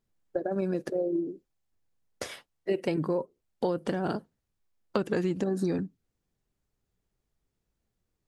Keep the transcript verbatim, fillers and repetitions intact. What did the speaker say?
Ahora a mí me trae, te tengo otra, otra situación.